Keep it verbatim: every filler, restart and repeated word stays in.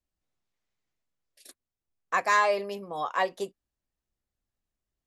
Acá el mismo, al que